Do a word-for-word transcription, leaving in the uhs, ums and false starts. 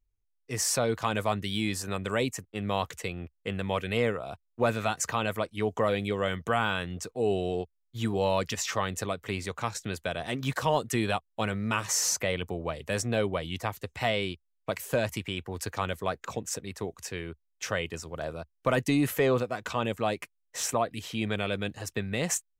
is so kind of underused and underrated in marketing in the modern era, whether that's kind of like you're growing your own brand or you are just trying to like please your customers better. And you can't do that on a mass scalable way. There's no way. You'd have to pay like thirty people to kind of like constantly talk to traders or whatever. But I do feel that that kind of like slightly human element has been missed.